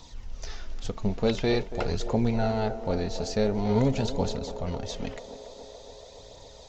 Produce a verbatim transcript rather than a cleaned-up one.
So, como puedes ver, puedes combinar, puedes hacer muchas cosas con Noisemaker.